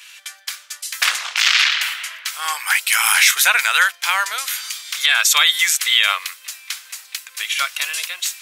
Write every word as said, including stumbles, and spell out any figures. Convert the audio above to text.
Oh my gosh, was that another power move? Yeah, so I used the, um, the big shot cannon against